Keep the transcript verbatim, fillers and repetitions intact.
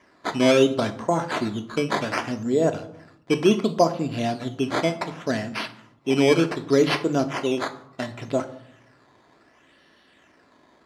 married by proxy to Princess Henrietta. The Duke of Buckingham had been sent to France in order to grace the nuptials and conduct